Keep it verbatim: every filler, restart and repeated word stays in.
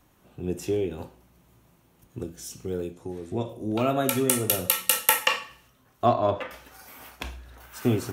The material looks really cool as well. What, what am I doing with them? Uh-oh. It's gonna be some